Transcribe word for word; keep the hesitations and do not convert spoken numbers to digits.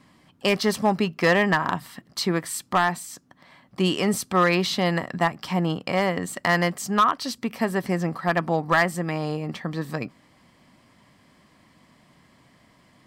it just won't be good enough to express the inspiration that Kenny is. And it's not just because of his incredible resume in terms of like